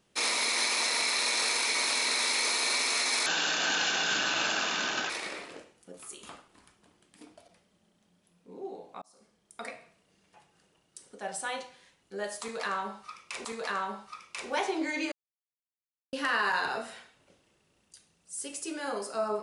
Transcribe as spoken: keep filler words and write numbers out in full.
Let's see. Ooh, awesome. Okay, put that aside. Let's do our, do our wet ingredient. We have sixty mils of